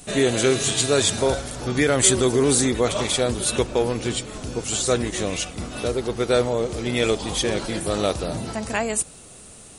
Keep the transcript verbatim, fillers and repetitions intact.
Wiem, żeby przeczytać, bo wybieram się do Gruzji i właśnie chciałem to wszystko połączyć po przeczytaniu książki. Dlatego pytałem o linię lotniczą, jakim pan lata. Ten kraj jest